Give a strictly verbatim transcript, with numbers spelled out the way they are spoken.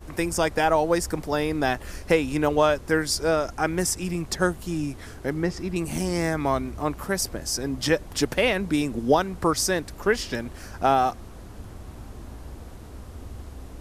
things like that always complain that, hey, you know what, there's uh, I miss eating turkey, I miss eating ham on, on Christmas. And J Japan, being one percent Christian, uh,